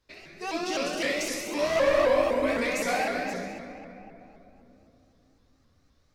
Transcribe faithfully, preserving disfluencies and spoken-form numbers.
They'll just explode with excitement.